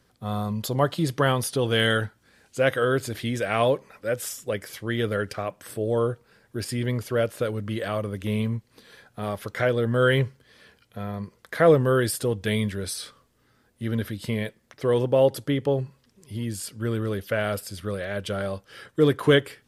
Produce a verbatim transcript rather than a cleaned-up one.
Um, so Marquise Brown's still there. Zach Ertz, if he's out, that's like three of their top four receiving threats that would be out of the game. Uh, for Kyler Murray, um, Kyler Murray is still dangerous, even if he can't throw the ball to people. He's really, really fast. He's really agile, really quick.